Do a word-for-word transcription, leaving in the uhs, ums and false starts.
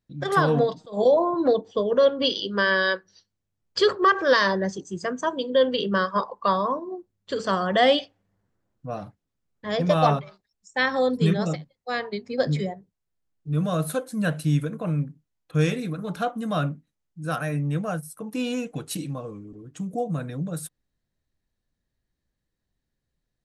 Tức là Châu. một số một số đơn vị mà trước mắt là là chị chỉ chăm sóc những đơn vị mà họ có trụ sở ở đây. Vâng. Đấy, nhưng thế còn mà để xa hơn thì nếu nó mà sẽ liên quan đến phí vận chuyển. nếu mà suất sinh nhật thì vẫn còn, thuế thì vẫn còn thấp, nhưng mà dạo này nếu mà công ty của chị mà ở Trung Quốc mà nếu mà